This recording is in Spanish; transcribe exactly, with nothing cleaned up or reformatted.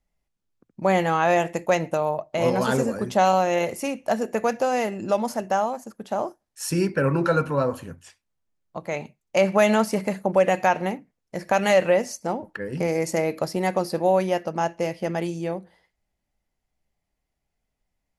Bueno, a ver, te cuento. Eh, no O sé si has algo, ¿eh? escuchado de... Sí, has- te cuento del lomo saltado, ¿has escuchado? Sí, pero nunca lo he probado, fíjate. Ok. Es bueno si es que es con buena carne. Es carne de res, ¿no? Ok, Que se cocina con cebolla, tomate, ají amarillo.